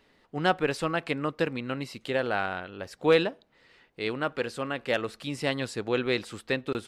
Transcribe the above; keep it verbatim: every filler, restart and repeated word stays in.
una persona que no terminó ni siquiera la, la escuela, eh, una persona que a los quince años se vuelve el sustento de